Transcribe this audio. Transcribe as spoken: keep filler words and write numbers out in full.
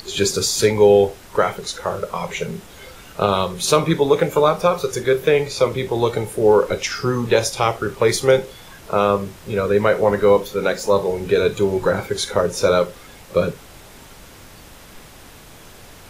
It's just a single graphics card option. Um, some people looking for laptops, that's a good thing. Some people looking for a true desktop replacement, um, you know, they might want to go up to the next level and get a dual graphics card setup. But